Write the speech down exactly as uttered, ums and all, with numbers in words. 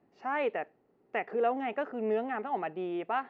ใช่แต่แต่คือแล้วไงก็คือเนื้องานต้องออกมาดีปะ